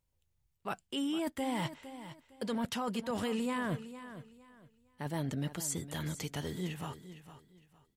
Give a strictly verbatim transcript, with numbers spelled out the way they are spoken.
Vad är det? De har tagit Aurélien. Jag vände mig på sidan och tittade yrvak.